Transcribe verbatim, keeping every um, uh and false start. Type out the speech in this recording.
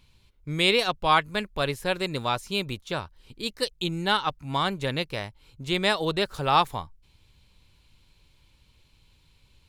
मेरे अपार्टमैंट परिसर दे निवासियें बिच्चा इक इन्ना अपमानजनक ऐ जे में ओह्दे खलाफ आं।